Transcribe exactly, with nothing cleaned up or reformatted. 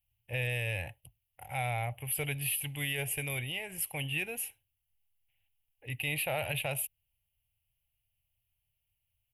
É, a professora distribuía cenourinhas escondidas e quem acha- achasse.